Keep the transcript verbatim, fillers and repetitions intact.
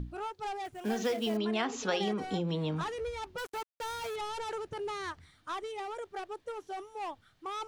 Назови меня своим именем.